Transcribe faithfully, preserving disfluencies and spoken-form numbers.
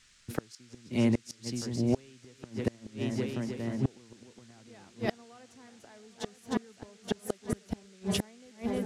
first season, and it's, it's way different than, way different than what we're now doing. Yeah, and a lot of times I was just, we were both just like pretending, trying to